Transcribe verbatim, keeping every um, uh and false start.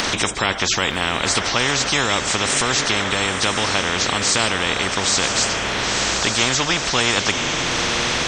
week of practice right now as the players gear up for the first game day of doubleheaders on Saturday, April sixth. The games will be played at the